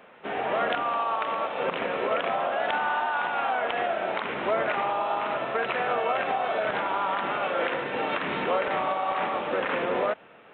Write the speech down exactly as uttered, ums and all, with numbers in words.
We're not Brazil, we're Northern Ireland. We're not Brazil, we're Northern Ireland. We're not Brazil, we're